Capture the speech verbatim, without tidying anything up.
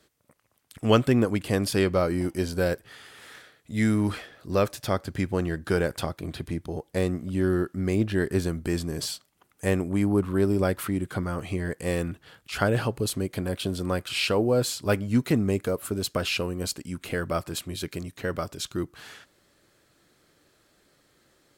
one thing that we can say about you is that you love to talk to people and you're good at talking to people, and your major is in business. And we would really like for you to come out here and try to help us make connections and like show us, like you can make up for this by showing us that you care about this music and you care about this group.